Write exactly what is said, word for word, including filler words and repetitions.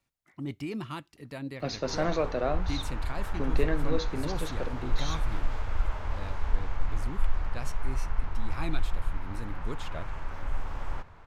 Mit dem hat dann der Les façanes laterals contenen dues finestres per pis. Besucht. Das ist die Heimatstadt von ihm, seine Geburtsstadt.